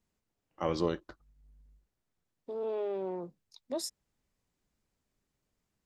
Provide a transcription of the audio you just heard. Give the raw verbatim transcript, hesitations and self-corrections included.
على ذوقك. مم. بص،